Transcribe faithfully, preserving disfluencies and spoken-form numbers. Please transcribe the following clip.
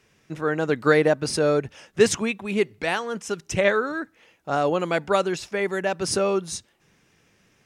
For another great episode. This week we hit Balance of Terror, uh, one of my brother's favorite episodes.